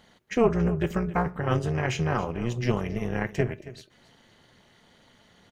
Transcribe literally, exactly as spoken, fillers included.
Children of different backgrounds and nationalities join in activities.